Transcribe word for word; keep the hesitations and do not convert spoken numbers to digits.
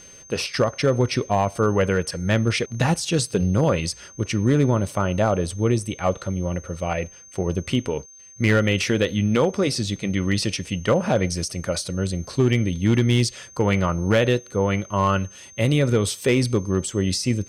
the structure of what you offer, whether it's a membership, that's just the noise. What you really want to find out is what is the outcome you want to provide for the people. Mira made sure that you know places you can do research if you don't have existing customers, including the Udemy's, going on Reddit, going on any of those Facebook groups where you see the